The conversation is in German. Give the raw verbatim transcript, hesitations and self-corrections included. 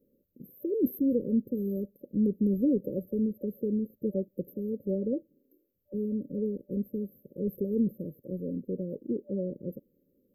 schon viel Impact mit Musik, auch wenn ich dafür nicht direkt bezahlt werde, ähm, aber einfach aus Leidenschaft, also entweder äh, also